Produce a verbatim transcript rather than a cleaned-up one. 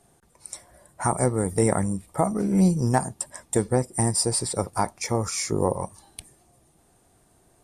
However, they are probably not direct ancestors of Archosaurs.